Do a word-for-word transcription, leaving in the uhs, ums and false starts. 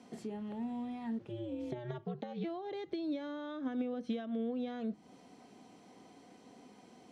Siamu yanki sana pota yore tinya hami wa siamu yanki